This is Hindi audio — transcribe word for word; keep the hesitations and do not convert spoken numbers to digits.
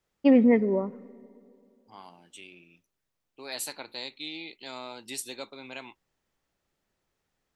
की बिजनेस हुआ। हाँ जी। तो ऐसा करते हैं कि अ, जिस जगह पे मेरा